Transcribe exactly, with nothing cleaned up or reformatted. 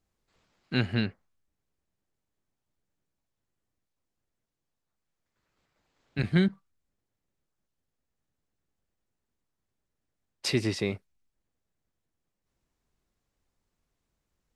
Ujú, ujú. Sí, sí, sí.